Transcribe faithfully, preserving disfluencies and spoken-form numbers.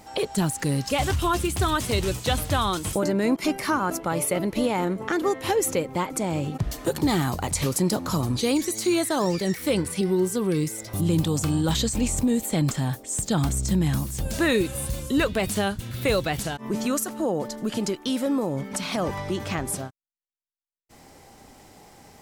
It does good. Get the party started with Just Dance. Order Moonpig cards by seven p m and we'll post it that day. Book now at Hilton dot com. James is two years old and thinks he rules the roost. Lindor's lusciously smooth centre starts to melt. Boots. Look better, feel better. With your support, we can do even more to help beat cancer.